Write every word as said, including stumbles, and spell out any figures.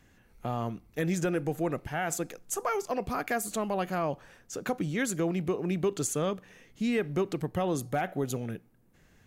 Um, and he's done it before in the past. Like somebody was on a podcast was talking about like how so a couple of years ago when he built when he built the sub, he had built the propellers backwards on it.